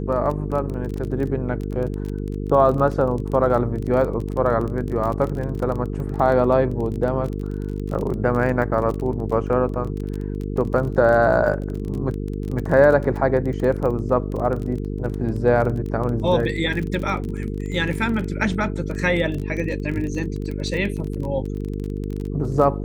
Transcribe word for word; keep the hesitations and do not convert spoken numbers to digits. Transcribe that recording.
افضل من التدريب انك تقعد مثلا وتتفرج على فيديوهات او تتفرج على فيديو. اعتقد ان انت لما تشوف الحاجة لايف قدامك او قدام عينك على طول مباشرة تبقى انت متهيالك الحاجة دي شايفها بالظبط وعارف دي بتتنفذ ازاي، عارف دي بتعمل اه ب- ازاي. يعني بتبقى يعني فاهم، ما بتبقاش بقى بتتخيل الحاجه دي هتعمل ازاي، انت بتبقى شايفها في الواقع. بالظبط.